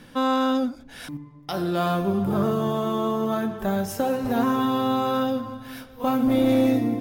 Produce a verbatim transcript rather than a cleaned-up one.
Allahumma anta salam wa min